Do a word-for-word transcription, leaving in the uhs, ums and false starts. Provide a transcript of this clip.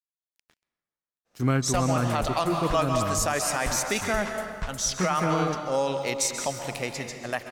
주말 동안 많이 unplugged the Southside speaker and scrambled all its complicated electronics.